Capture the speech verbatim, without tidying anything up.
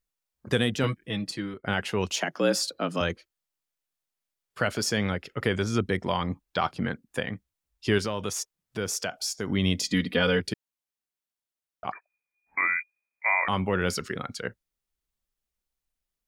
then I jump into an actual checklist of like prefacing like, okay, this is a big, long document thing. Here's all the, the steps that we need to do together to onboard it as a freelancer.